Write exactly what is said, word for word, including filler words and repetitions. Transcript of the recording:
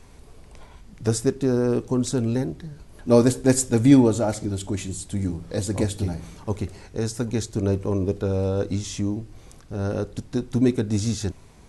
Does that uh, concern land? No, that's, that's the viewers asking those questions to you as the guest okay. tonight. Okay, as the guest tonight on that uh, issue, uh, to, to, to make a decision